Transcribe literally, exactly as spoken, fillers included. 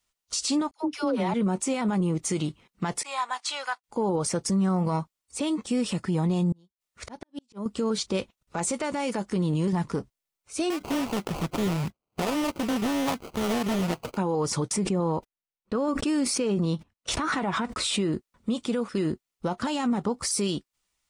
父の故郷である松山に移り、松山中学校を卒業後、せんきゅうひゃくよねんに再び上京して、早稲田大学に入学。せんきゅうひゃくはちねん、大学で文学科及び学科を卒業。同級生に、北原白秋、三木露風、和歌山牧水。